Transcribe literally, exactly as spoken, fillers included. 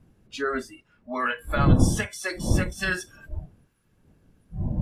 Jersey, where it found six six sixes